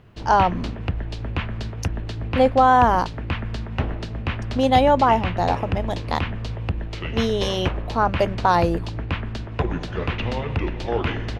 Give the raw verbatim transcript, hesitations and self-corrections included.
เอ่อเรียกว่ามีนโยบายของแต่ละคนไม่เหมือนกันมีความเป็นไป